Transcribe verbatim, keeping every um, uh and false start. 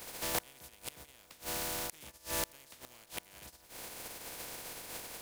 Anything, hit me up. Peace. Thanks for watching, guys.